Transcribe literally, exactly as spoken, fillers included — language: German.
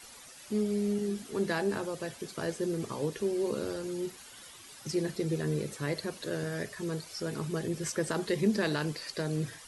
Hm, und dann aber beispielsweise mit dem Auto, ähm, also je nachdem, wie lange ihr Zeit habt, äh, kann man sozusagen auch mal in das gesamte Hinterland dann